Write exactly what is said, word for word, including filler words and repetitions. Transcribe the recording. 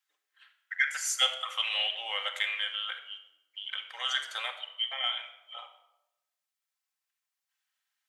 الحاجات الثابتة في الموضوع، لكن ال- ال- البروجكت نفسه لا.